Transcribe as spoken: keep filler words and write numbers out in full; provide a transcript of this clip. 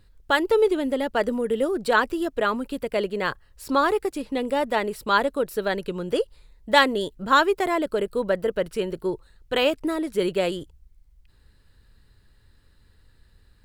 పంతొమ్మిది వందల పదమూడులో జాతీయ ప్రాముఖ్యత కలిగిన స్మారక చిహ్నంగా దాని స్మారకోత్సవానికి ముందే, దాన్ని భావితరాల కొరకు భద్రపరిచేందుకు ప్రయత్నాలు జరిగాయి.